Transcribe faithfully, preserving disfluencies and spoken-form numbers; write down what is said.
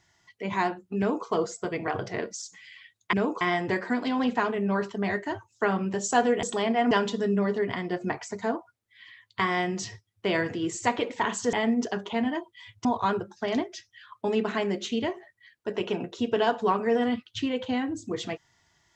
They have no close living relatives. No, and they're currently only found in North America, from the southern land animal down to the northern end of Mexico. And they are the second fastest end of Canada on the planet, only behind the cheetah, but they can keep it up longer than a cheetah can, which makes